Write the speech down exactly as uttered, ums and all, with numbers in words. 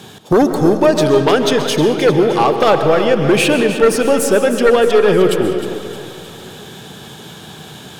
હું ખૂબ જ રોમાંચિત છું કે હું આવતા અઠવાડિયે મિશન ઇમ્પોસિબલ સેવન જોવા જઈ રહ્યો છું.